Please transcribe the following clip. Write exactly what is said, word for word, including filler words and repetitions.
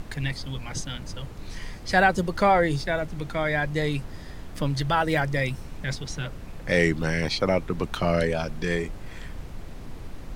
connection with my son. So shout out to Bakari. Shout out to Bakari Ade from Jabali Ade. That's what's up. Hey, man. Shout out to Bakari Ade.